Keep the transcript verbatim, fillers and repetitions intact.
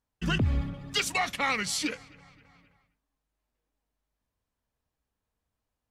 This my kind of shit.